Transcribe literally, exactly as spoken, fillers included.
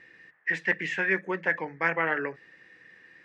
Este episodio cuenta con Barbara Lowe.